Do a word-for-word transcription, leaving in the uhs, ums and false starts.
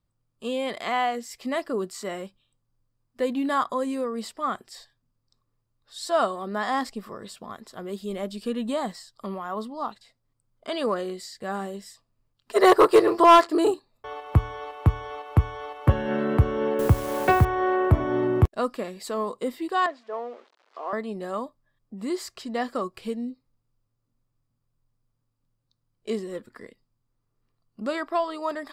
And as Kaneko would say, they do not owe you a response. So, I'm not asking for a response. I'm making an educated guess on why I was blocked. Anyways, guys, Kaneko getting blocked me. Okay, so if you guys don't already know, this Kaneko kitten is a hypocrite. But you're probably wondering,